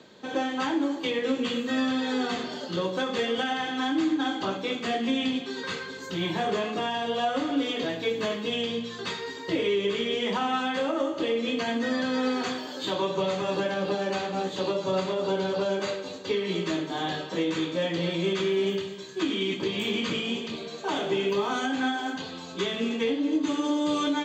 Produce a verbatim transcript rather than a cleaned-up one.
ನಾನು ಕೇಳು ನಿನ್ನ ಲೋಕವೆಲ್ಲ ನನ್ನ ಪಾಕೆಟ್ನಲ್ಲಿ ಸ್ನೇಹವೆಂಬ ಲವ್ಲಿ ರಾಕೆಟ್ನಲ್ಲಿ ತೇಲಿ ಹಾಡೋ ಪ್ರೇಮಿ ನಾನು ಶಬಬ್ಬ ಬರ ಬರ ಶಬಬ್ಬ ಬರ ಬರ ಕೇಳಿ ನನ್ನ ಪ್ರೇಮಿಗಳೇ ಈ ಪ್ರೀತಿ ಅಭಿಮಾನ ಎಂದೆಂದೂ